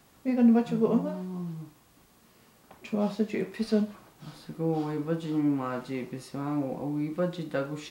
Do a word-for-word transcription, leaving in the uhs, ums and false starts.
Megan, wat je gewoon? 좋아서 지 옆에서. 그거 이뻐지면 아직 비싸고 이뻐지다고